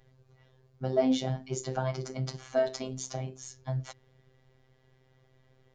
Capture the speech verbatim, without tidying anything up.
Malaysia is divided into thirteen states and